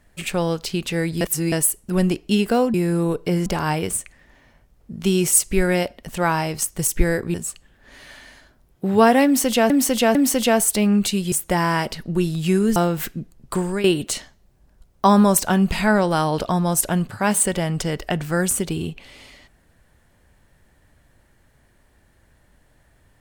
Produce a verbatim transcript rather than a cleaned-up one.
spiritual teacher Yetsuya, when the ego you is dies, the spirit thrives, the spirit reads. What I'm, suggest- I'm, suggest- I'm suggesting to you is that we use of great, almost unparalleled, almost unprecedented adversity